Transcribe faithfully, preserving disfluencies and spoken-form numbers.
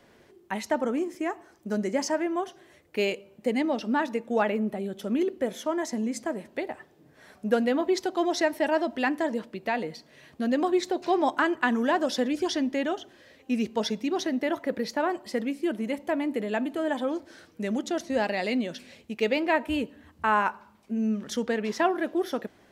a esta provincia, donde ya sabemos que tenemos más de cuarenta y ocho mil personas en lista de espera, donde hemos visto cómo se han cerrado plantas de hospitales, donde hemos visto cómo han anulado servicios enteros y dispositivos enteros que prestaban servicios directamente en el ámbito de la salud de muchos ciudadrealeños, y que venga aquí a mm, supervisar un recurso que